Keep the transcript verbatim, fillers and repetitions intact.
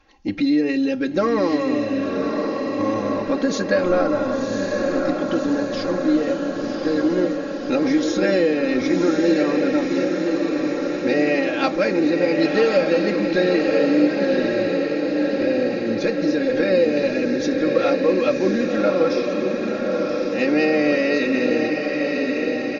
Et puis là-dedans, on portait cette air-là, là. C'était plutôt de notre chambre hier. L'enregistrer, j'ai nous le dans le dentier. Mais après, ils nous avaient invité à aller l'écouter. Une fête qu'ils avaient fait, mais c'était à Beaulieu-de-la-Roche. Et mais